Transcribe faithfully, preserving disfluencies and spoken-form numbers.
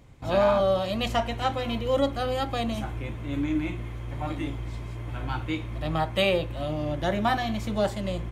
Oh, ini sakit apa ini? Diurut atau apa ini? Sakit ini nih, rematik. Rematik. Rematik. Oh, dari mana ini si bos ini?